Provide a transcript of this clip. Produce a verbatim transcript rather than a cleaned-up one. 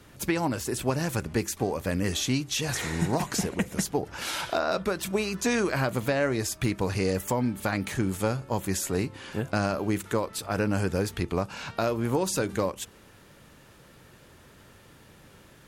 To be honest, it's whatever the big sport event is. She just rocks it with the sport. Uh, but we do have various people here from Vancouver, obviously. Yeah. Uh, we've got, I don't know who those people are. Uh, we've also got